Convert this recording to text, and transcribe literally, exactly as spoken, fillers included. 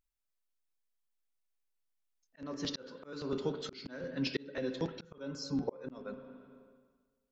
Ändert sich der äußere Druck zu schnell, entsteht eine Druckdifferenz zum Ohrinneren.